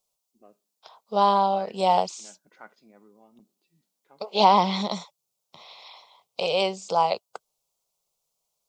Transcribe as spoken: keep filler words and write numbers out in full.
but wow, by, yes, yeah, attracting everyone to come. Yeah. It is like